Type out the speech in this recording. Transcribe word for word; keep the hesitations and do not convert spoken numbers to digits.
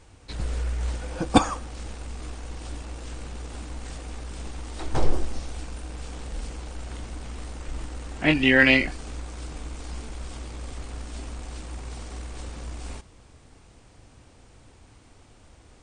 I need to urinate.